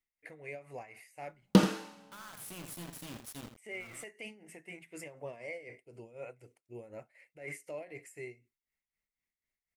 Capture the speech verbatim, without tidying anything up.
Way of Life, sabe? Ah, sim, sim, sim, sim. Você uhum. tem, você tem, tipo assim, alguma época do ano, do ano, ó, da história que você